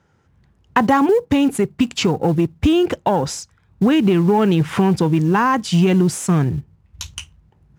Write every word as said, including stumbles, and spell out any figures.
Adamu paints a picture of a pink horse wey dey run in front of a large yellow sun.